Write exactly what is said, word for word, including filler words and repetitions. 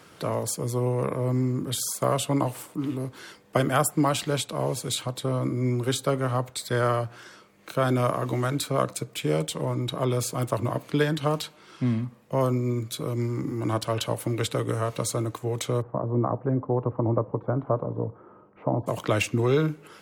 aus. Also ähm, ich sah schon auch beim ersten Mal schlecht aus. Ich hatte einen Richter gehabt, der keine Argumente akzeptiert und alles einfach nur abgelehnt hat. Mhm. Und ähm, man hat halt auch vom Richter gehört, dass er eine Quote, also eine Ablehnquote von hundert Prozent hat, also Chance auch gleich null.